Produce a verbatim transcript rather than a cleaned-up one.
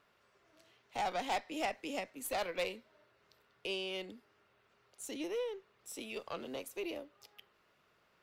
Have a happy, happy, happy Saturday. And see you then. See you on the next video.